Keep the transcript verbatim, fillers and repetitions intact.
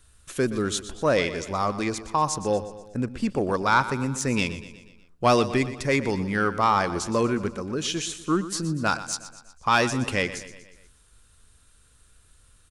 Fiddlers played as loudly as possible, and the people were laughing and singing, while a big table nearby was loaded with delicious fruits and nuts, pies and cakes,